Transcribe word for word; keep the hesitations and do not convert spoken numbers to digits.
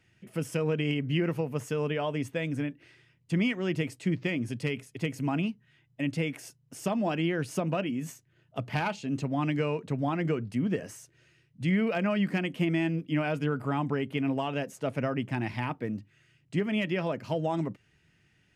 facility, beautiful facility, all these things. And it, to me, it really takes two things. It takes, it takes money, and it takes somebody or somebody's a passion to want to go, to want to go do this. Do you, I know you kind of came in, you know, as they were groundbreaking and a lot of that stuff had already kind of happened. Do you have any idea how, like, how long of a